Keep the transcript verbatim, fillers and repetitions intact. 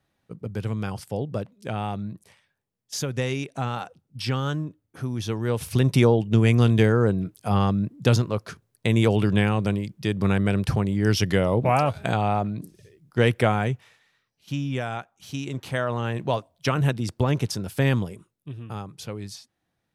a bit of a mouthful, but um, so they, uh, John, who's a real flinty old New Englander and um, doesn't look any older now than he did when I met him twenty years ago. Wow. Um, great guy. He, uh, he and Caroline, well, John had these blankets in the family. Mm-hmm. Um, so his